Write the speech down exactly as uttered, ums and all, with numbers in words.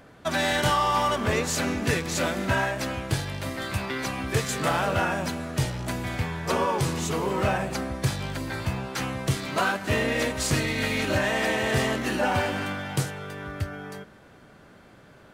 On a Mason-Dixon night, fix my life, oh so right, my Dixieland delight.